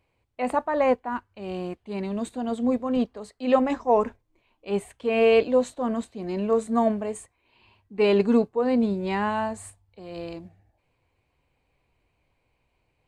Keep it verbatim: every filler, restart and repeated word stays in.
Esa paleta eh, tiene unos tonos muy bonitos y lo mejor es que los tonos tienen los nombres del grupo de niñas eh,